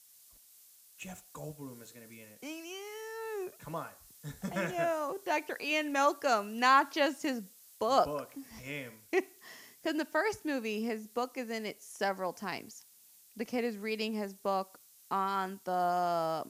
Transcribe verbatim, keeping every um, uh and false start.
Jeff Goldblum is going to be in it. I know. Come on. I know. Doctor Ian Malcolm, not just his book. Book, him. Because in the first movie, his book is in it several times. The kid is reading his book on the